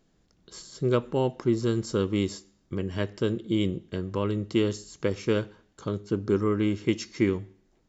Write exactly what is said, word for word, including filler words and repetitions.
Singapore Prison Service Manhattan Inn and Volunteer Special Constabulary H Q